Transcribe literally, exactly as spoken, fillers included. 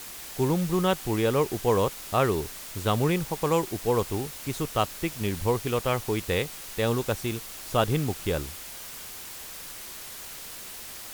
কুৰুমব্ৰুনাড পৰিয়ালৰ ওপৰত আৰু জামোৰিনসকলৰ ওপৰতো কিছু তাত্ত্বিক নিৰ্ভৰশীলতাৰ সৈতে তেওঁলোক আছিল স্বাধীন মুখীয়াল।